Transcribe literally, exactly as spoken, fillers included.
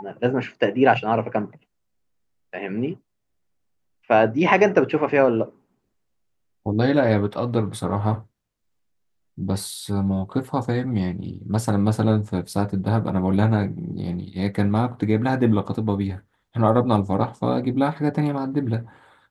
انا لازم اشوف تقدير عشان اعرف اكمل، فاهمني؟ فدي حاجه انت بتشوفها فيها ولا لا؟ والله لا، هي بتقدر بصراحة، بس موقفها فاهم يعني. مثلا مثلا في في ساعة الذهب أنا بقول لها أنا يعني هي كان معاها، كنت جايب لها دبلة خاطبها بيها، احنا قربنا على الفرح فأجيب لها حاجة تانية مع الدبلة.